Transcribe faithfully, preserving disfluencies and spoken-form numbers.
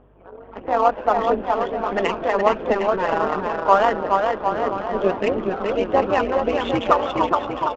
মানে একটা অ্যাওয়ার্ড করার করার করার জোতে জোতে এটাকে আমরা বেশি